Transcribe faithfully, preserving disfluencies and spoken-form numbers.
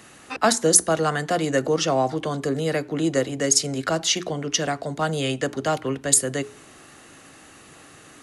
Astăzi, parlamentarii de Gorj au avut o întâlnire cu liderii de sindicat și conducerea companiei, deputatul P S D